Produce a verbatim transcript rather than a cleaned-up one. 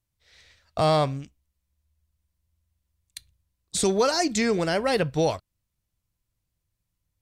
Um, so what I do when I write a book